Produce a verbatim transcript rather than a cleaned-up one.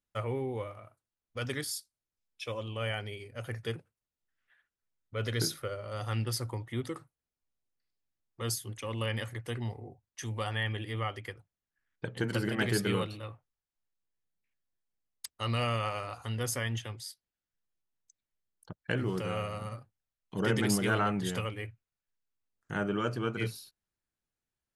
اهو آه، بدرس ان شاء الله يعني اخر ترم. بدرس في هندسة كمبيوتر. بس وان شاء الله يعني اخر ترم ونشوف بقى هنعمل ايه بعد كده. انت انت بتدرس جامعة ايه بتدرس ايه دلوقتي؟ ولا؟ انا هندسة عين شمس. طب حلو انت ده، قريب من بتدرس ايه المجال ولا عندي يعني. بتشتغل ايه؟ انا دلوقتي ايه؟ بدرس